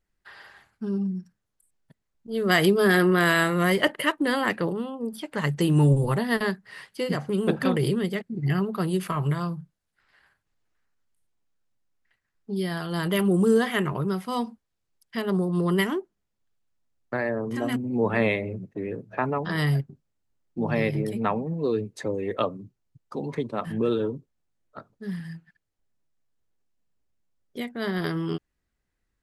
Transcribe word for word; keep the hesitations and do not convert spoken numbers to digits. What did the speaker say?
Ừ. Như vậy mà mà vậy ít khách nữa là cũng chắc là tùy mùa đó ha, chứ gặp những mùa cao điểm mà chắc nó không còn như phòng đâu. Giờ là đang mùa mưa ở Hà Nội mà phải không, hay là mùa mùa nắng? Này là Tháng năm. đang mùa hè thì khá nóng. À, Mùa mùa hè thì hè chắc. nóng rồi trời ẩm, cũng thỉnh thoảng mưa lớn. À, chắc là